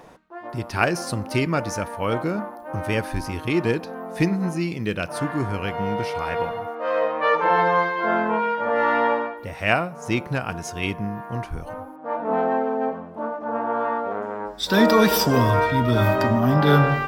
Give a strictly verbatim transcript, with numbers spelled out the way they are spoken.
Details zum Thema dieser Folge und wer für sie redet, finden Sie in der dazugehörigen Beschreibung. Der Herr segne alles Reden und Hören. Stellt euch vor, liebe Gemeinde,